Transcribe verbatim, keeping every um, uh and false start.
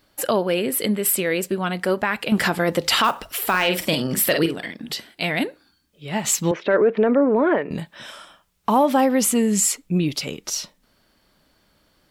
As always, in this series, we want to go back and cover the top five things that we learned. Erin? Yes, we'll start with number one. All viruses mutate.